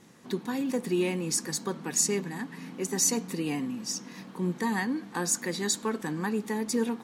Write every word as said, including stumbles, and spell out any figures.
El topall de triennis que es pot percebre és de set triennis, comptant els que ja es porten meritats i reconeguts.